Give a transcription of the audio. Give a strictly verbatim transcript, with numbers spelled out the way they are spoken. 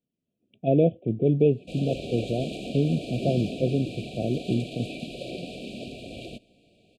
Alors que Golbez kidnappe Rosa, Prince s'empare du troisième cristal et il s'enfuit.